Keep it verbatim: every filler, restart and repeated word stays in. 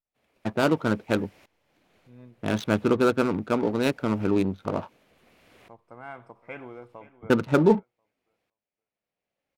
سمعتها له كانت حلوة. مم. يعني سمعت له كده كانوا كام أغنية كانوا حلوين بصراحة. طب تمام، طب حلو ده. طب أنت بتحبه؟